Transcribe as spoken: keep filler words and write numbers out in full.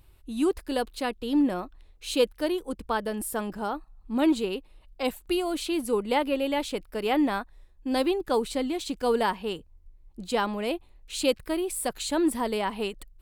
Youth क्लबच्या टीमनं शेतकरी उत्पादन संघ म्हणजे एफपीओशी जोडल्या गेलेल्या शेतकऱ्यांना नवीन कौशल्य शिकवलं आहे, ज्यामुळे शेतकरी सक्षम झाले आहेत.